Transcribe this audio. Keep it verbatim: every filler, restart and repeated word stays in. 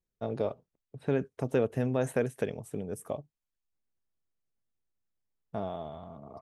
なんか、それ、例えば転売されてたりもするんですか？あ